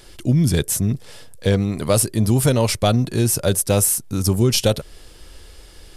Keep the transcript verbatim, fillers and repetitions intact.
umsetzen. Ähm, was insofern auch spannend ist, als dass sowohl Stadt